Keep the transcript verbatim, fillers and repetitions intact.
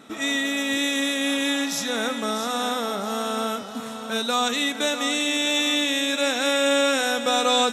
من الهی بمیره برات